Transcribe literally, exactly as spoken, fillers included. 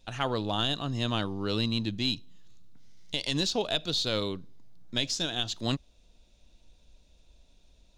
how reliant on him I really need to be. And this whole episode makes them ask one